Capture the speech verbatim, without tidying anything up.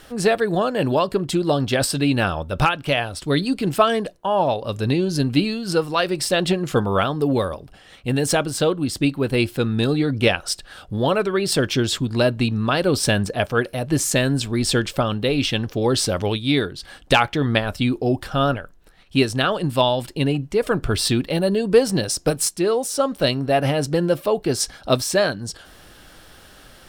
Greetings, everyone, and welcome to Longevity Now, the podcast where you can find all of the news and views of life extension from around the world. In this episode, we speak with a familiar guest, one of the researchers who led the MitoSens effort at the SENS Research Foundation for several years, Doctor Matthew O'Connor. He is now involved in a different pursuit and a new business, but still something that has been the focus of SENS.